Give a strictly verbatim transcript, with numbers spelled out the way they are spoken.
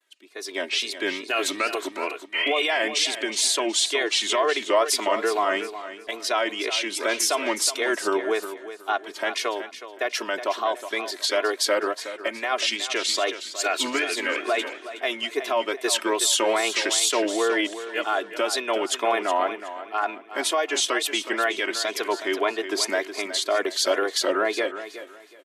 Because, again, she's been... That was a mental component. Well, yeah, and she's been so scared. She's already got some underlying anxiety issues. Then someone scared her with uh, potential detrimental health things, et cetera, et cetera. And now she's just, like, losing it. Like, and you can tell that this girl's so anxious, so worried, uh, doesn't know what's going on. Um, and so I just start speaking to her. I get a sense of, okay, when did this neck thing start, et cetera, et cetera. I get...